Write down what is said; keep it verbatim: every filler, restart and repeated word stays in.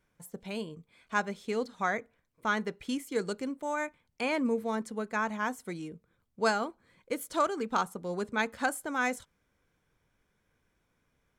the pain, have a healed heart, find the peace you're looking for, and move on to what God has for you? Well, it's totally possible with my customized